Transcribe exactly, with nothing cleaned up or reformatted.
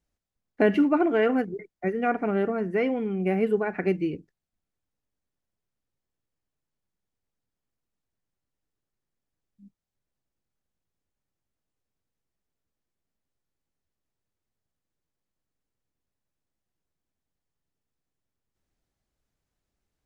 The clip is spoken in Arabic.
فنشوف بقى هنغيروها ازاي، عايزين نعرف هنغيروها ازاي ونجهزوا بقى الحاجات دي.